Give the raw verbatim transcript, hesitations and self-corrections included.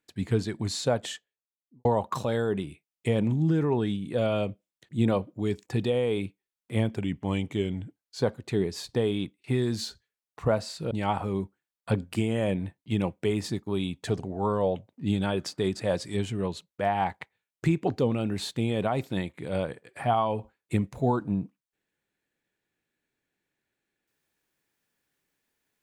because it was such moral clarity. And literally, uh, you know, with today, Anthony Blinken, Secretary of State, his press uh, Yahoo, again, you know, basically to the world, the United States has Israel's back. People don't understand, I think, uh, how important